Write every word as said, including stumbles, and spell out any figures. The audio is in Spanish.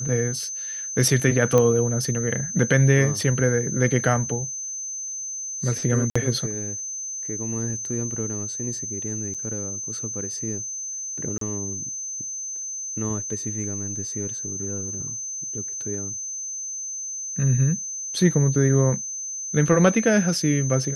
es decirte ya todo de una, sino que depende Ah, siempre de, de qué campo. sí, tengo Básicamente es amigos eso. que, que como es, estudian programación y se querían dedicar a cosas parecidas, pero no, no específicamente ciberseguridad era lo que estudiaban. Ujú. Sí, como te digo, la informática es así,